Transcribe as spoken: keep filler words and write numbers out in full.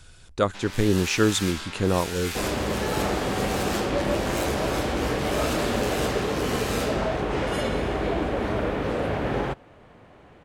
Doctor Payne assures me he cannot live.